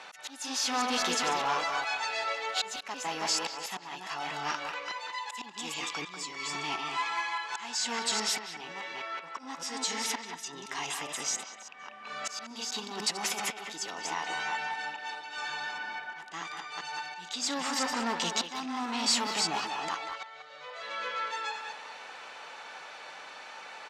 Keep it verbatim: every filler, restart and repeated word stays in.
築地小劇場は土方歳三、早苗薫がせんきゅうひゃくにじゅうよねん大正じゅうさんねんろくがつじゅうさんにちに開設した新劇の常設劇場である。また劇場付属の劇団の名称でもあった。